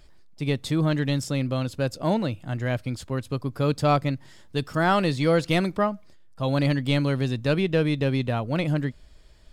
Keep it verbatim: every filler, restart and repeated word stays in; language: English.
to get two hundred instantly in bonus bets only on DraftKings Sportsbook with code TALKING. The crown is yours. Gambling problem? Call one eight hundred gambler. Visit w w w dot one eight hundred